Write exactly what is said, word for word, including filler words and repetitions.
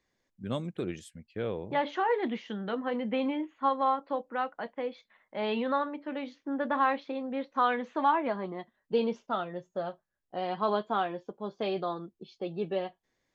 Yunan mitolojisi mi ki ya o? Ya şöyle düşündüm, hani deniz, hava, toprak, ateş, e, Yunan mitolojisinde de her şeyin bir tanrısı var ya, hani deniz tanrısı, e, hava tanrısı, Poseidon işte gibi.